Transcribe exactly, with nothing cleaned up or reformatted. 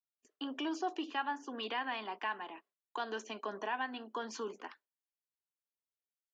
Incluso fijaban su mirada en la cámara cuando se encontraban en consulta.